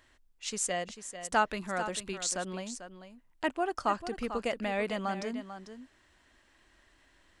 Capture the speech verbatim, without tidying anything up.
she said, she said stopping her stopping other speech her other suddenly. Speech suddenly. At what o'clock do people get married in London? in London?